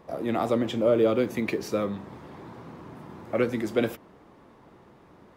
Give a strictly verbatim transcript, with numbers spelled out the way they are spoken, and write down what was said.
You know, as I mentioned earlier, I don't think it's um, I don't think it's beneficial.